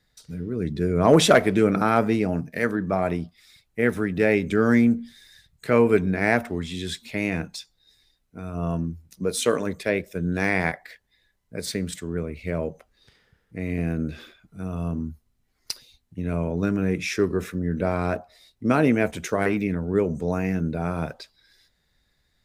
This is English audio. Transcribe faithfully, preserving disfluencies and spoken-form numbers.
They really do. I wish I could do an I V on everybody every day during COVID and afterwards. You just can't. Um, but certainly take the N A C. That seems to really help. And, um, you know, eliminate sugar from your diet. You might even have to try eating a real bland diet.